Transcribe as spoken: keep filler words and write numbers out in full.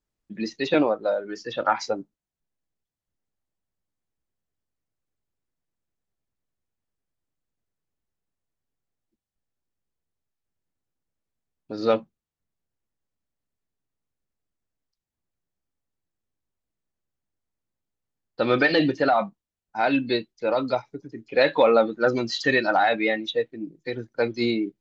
البلاي ستيشن ولا البلاي ستيشن احسن؟ بالظبط. طب بما انك بتلعب، هل بترجح فكره الكراك ولا بت- لازم تشتري الالعاب؟ يعني شايف ان فكره الكراك دي